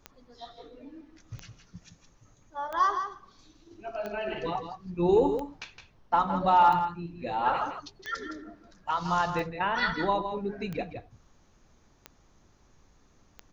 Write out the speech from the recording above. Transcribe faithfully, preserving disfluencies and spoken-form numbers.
Waktu tambah tiga sama dengan dua puluh tiga.